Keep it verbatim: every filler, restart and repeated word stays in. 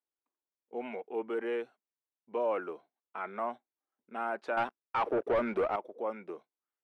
ụmụ obere bọọlụ anọ na-acha akwụkwọ ndụ akwụkwọ ndụ